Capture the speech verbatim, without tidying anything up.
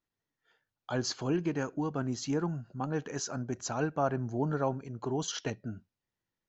Als Folge der Urbanisierung mangelt es an bezahlbarem Wohnraum in Großstädten.